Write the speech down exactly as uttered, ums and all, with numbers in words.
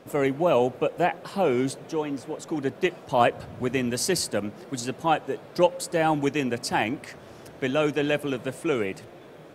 very well, but that hose joins what's called a dip pipe within the system, which is a pipe that drops down within the tank below the level of the fluid.